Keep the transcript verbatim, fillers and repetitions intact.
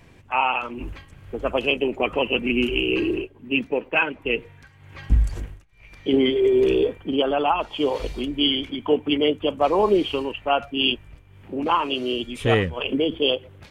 ha, sta facendo un qualcosa di, di importante e, lì alla Lazio, e quindi i complimenti a Baroni sono stati unanimi, diciamo, sì. E invece